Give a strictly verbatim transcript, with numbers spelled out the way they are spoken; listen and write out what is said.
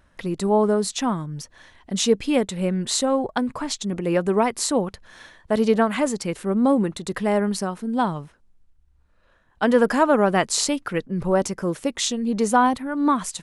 to all those charms, and she appeared to him so unquestionably of the right sort that he did not hesitate for a moment to declare himself in love. Under the cover of that sacred and poetical fiction he desired her a masterful